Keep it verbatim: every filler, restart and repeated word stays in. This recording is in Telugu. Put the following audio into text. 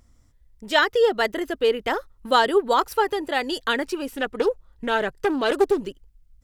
జాతీయ భద్రత పేరిట వారు వాక్ స్వాతంత్య్రాన్ని అణచివేసినప్పుడు నా రక్తం మరుగుతుంది.